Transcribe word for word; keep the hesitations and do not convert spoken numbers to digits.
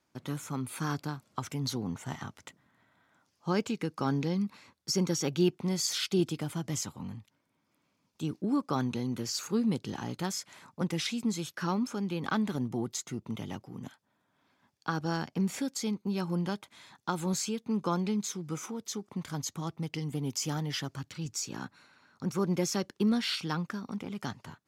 vom Vater auf den Sohn vererbt. Heutige Gondeln sind das Ergebnis stetiger Verbesserungen. Die Urgondeln des Frühmittelalters unterschieden sich kaum von den anderen Bootstypen der Lagune. Aber im vierzehnten Jahrhundert avancierten Gondeln zu bevorzugten Transportmitteln venezianischer Patrizier und wurden deshalb immer schlanker und eleganter.